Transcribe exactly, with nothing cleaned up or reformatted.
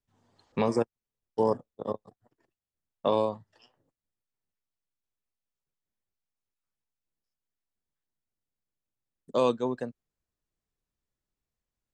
مظهر الكبار. اه. اه. اه الجو كان.